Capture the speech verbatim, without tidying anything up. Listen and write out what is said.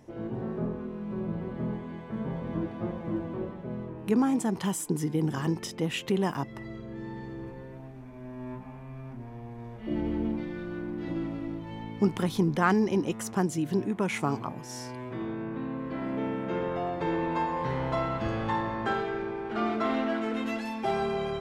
Gemeinsam tasten sie den Rand der Stille ab. Und brechen dann in expansiven Überschwang aus.